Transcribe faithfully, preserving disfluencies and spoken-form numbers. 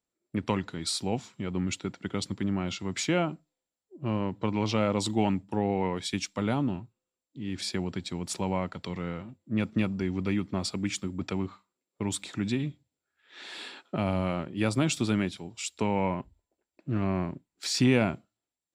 не только из слов. Я думаю, что ты это прекрасно понимаешь. И вообще, продолжая разгон про сечь поляну и все вот эти вот слова, которые нет-нет, да и выдают нас, обычных бытовых русских людей, я знаю, что заметил, что все